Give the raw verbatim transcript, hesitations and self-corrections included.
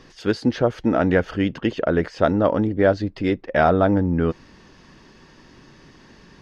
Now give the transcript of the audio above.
Wissenschaften an der Friedrich-Alexander-Universität Erlangen-Nürnberg.